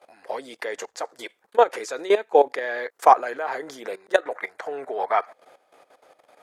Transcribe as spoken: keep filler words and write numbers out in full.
唔可以繼續執業。咁啊，其實呢一個嘅法例咧喺二零一六年通過噶。